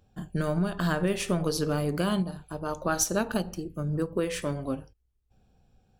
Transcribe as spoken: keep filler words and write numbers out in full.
n'omwe aha beeshongozi ba Uganda abakwatsire akati omu by'okweshongora.